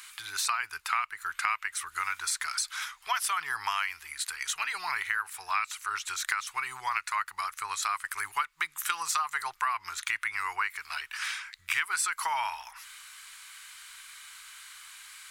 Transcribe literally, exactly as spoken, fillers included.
to decide the topic or topics we're going to discuss. What's on your mind these days? What do you want to hear philosophers discuss? What do you want to talk about philosophically? What big philosophical problem is keeping you awake at night? Give us a call.